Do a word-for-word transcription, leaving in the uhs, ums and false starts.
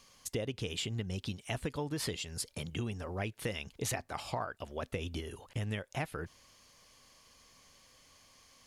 His dedication to making ethical decisions and doing the right thing is at the heart of what they do, and their effort